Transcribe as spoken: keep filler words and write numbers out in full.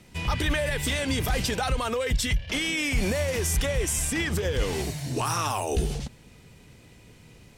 A Primeira F M vai te dar uma noite inesquecível. Uau!